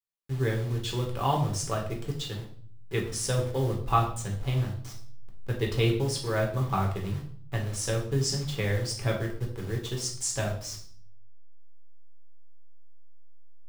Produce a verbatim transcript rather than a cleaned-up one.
the room, which looked almost like a kitchen. It was so full of pots and pans. But the tables were of mahogany, and the sofas and chairs covered with the richest stuffs.